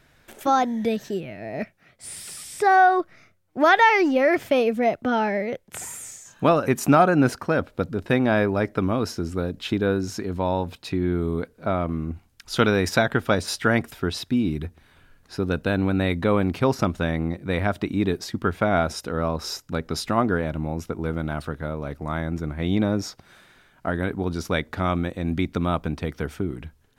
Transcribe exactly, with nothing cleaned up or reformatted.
Fun to hear. So, what are your favorite parts? Well, it's not in this clip, but the thing I like the most is that cheetahs evolve to um, sort of they sacrifice strength for speed, so that then when they go and kill something, they have to eat it super fast, or else like the stronger animals that live in Africa, like lions and hyenas, are gonna will just like come and beat them up and take their food.